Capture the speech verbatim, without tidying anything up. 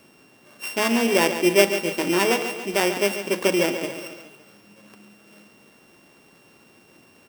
S'han aïllat diversos anàlegs d'altres procariotes.